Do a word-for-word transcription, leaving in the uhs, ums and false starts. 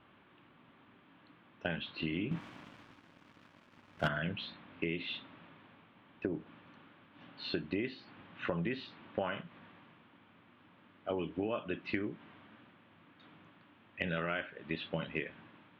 times G times H two. So this, from this point, I will go up the tube and arrive at this point here.